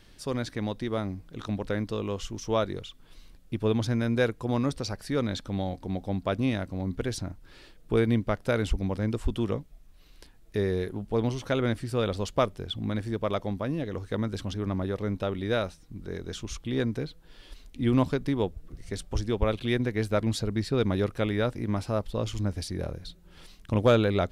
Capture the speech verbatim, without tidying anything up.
razones que motivan el comportamiento de los usuarios y podemos entender cómo nuestras acciones como, como compañía, como empresa, pueden impactar en su comportamiento futuro, eh, podemos buscar el beneficio de las dos partes. Un beneficio para la compañía, que lógicamente es conseguir una mayor rentabilidad de, de sus clientes, y un objetivo que es positivo para el cliente, que es darle un servicio de mayor calidad y más adaptado a sus necesidades. Con lo cual, el,